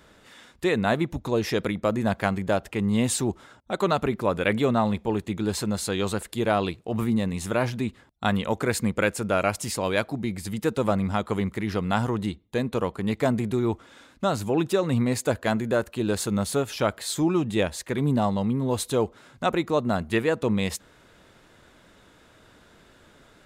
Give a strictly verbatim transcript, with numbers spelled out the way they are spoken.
Tie najvypuklejšie prípady na kandidátke nie sú, ako napríklad regionálny politik es en es Jozef Király, obvinený z vraždy, ani okresný predseda Rastislav Jakubík s vytetovaným hákovým krížom na hrudi tento rok nekandidujú. Na zvoliteľných miestach kandidátky es en es však sú ľudia s kriminálnou minulosťou, napríklad na deviatom mieste